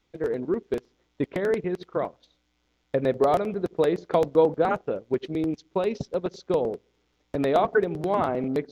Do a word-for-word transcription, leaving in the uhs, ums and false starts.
and Rufus to carry his cross. And they brought him to the place called Golgotha, which means place of a skull. And they offered him wine mixed